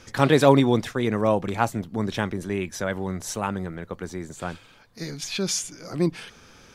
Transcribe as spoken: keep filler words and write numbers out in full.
Conte's only won three in a row, but he hasn't won the Champions League, so everyone's slamming him in a couple of seasons' time. It was just, I mean,